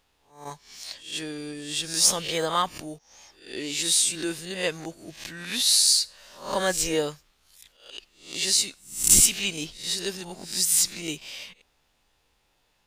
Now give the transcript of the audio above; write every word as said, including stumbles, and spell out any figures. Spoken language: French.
Je, je me sens bien dans ma peau. Je suis devenue même beaucoup plus, comment dire, je suis disciplinée. Je suis devenue beaucoup plus disciplinée.